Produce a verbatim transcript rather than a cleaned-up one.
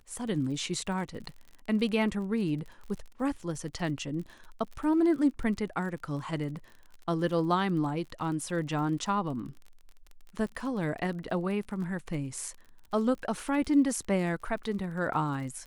Suddenly she started, and began to read, with breathless attention, a prominently printed article headed, "A Little Limelight on Sir John Chobham." The colour ebbed away from her face. A look of frightened despair crept into her eyes.